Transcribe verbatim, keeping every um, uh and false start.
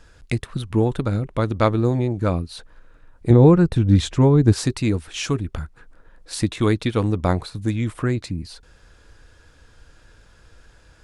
It was brought about by the Babylonian gods in order to destroy the city of Shurippak, situated on the banks of the Euphrates.